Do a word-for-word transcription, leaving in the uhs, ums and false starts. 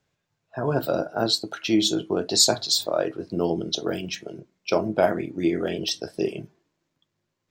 However, as the producers were dissatisfied with Norman's arrangement, John Barry rearranged the theme.